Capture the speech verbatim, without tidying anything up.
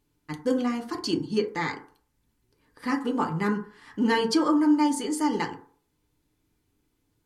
tương lai phát triển hiện tại. Khác với mọi năm, Ngày Châu Âu năm nay diễn ra lặng